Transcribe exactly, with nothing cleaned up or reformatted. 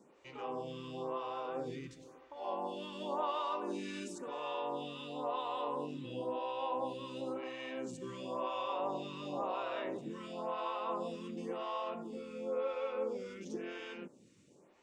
Night, all is calm, all is bright round yon virgin